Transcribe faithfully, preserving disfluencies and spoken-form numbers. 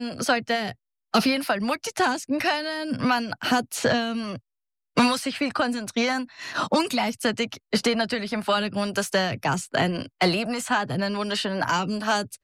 Man sollte auf jeden Fall multitasken können. Man hat, ähm, man muss sich viel konzentrieren und gleichzeitig steht natürlich im Vordergrund, dass der Gast ein Erlebnis hat, einen wunderschönen Abend hat.